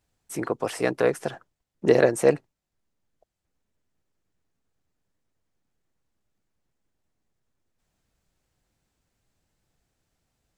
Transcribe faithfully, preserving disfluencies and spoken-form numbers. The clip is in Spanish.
cinco por ciento extra de arancel.